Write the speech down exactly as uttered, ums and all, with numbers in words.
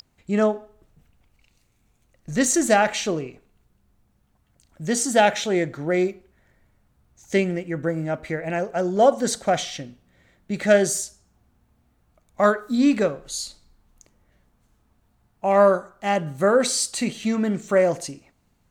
You know, this is actually, this is actually a great thing that you're bringing up here. And I, I love this question because our egos are adverse to human frailty.